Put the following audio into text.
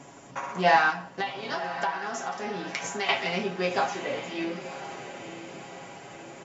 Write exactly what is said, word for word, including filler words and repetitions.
Yeah, like you know Thanos after he snap and then he wake up to that view.